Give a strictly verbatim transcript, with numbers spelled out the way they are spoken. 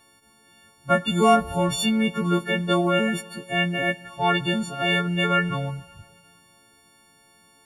But you are forcing me to look at the West and at origins I have never known.